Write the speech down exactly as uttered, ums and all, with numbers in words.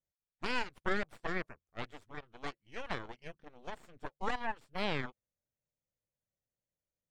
Hey, it's Bob Stappen. I just wanted to let you know that you can listen to Oilers Now